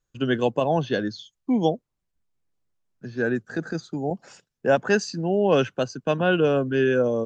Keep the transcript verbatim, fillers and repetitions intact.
de mes grands-parents, j'y allais souvent. J'y allais très très souvent. Et après, sinon, euh, je passais pas mal euh, mes, euh,